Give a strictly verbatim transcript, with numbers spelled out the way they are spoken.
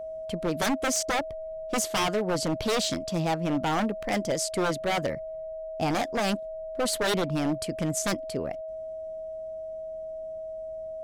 To prevent this step, his father was impatient to have him bound apprentice to his brother, and at length persuaded him to consent to it.